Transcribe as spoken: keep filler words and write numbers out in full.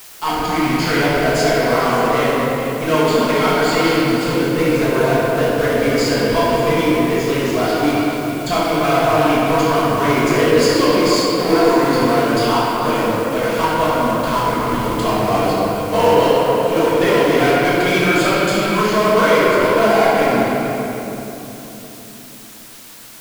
opportunity to trade up in that second round. And, you know, some of the conversations and some of the things that were that, that Brett Bates said in public, maybe even his latest last week, talking about how many first round grades. And this is always, for whatever reason, right at the top, like, like a hot button topic when people talk about is, oh, you know, they only had fifteen or seventeen first round grades. What the heck? And